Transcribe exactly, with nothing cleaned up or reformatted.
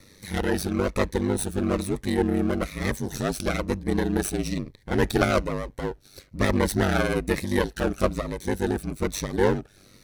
رئيس النقاط المنصف المرزوقي ينوي منح عفو خاص لعدد من المساجين. أنا كالعادة بعد ما سمع الداخلية لقاو القبض على ثلاثة آلاف مفتش عليهم،